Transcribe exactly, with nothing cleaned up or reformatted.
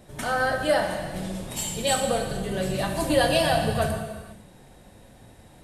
Uh, iya, ini aku baru terjun lagi. Aku bilangnya bukan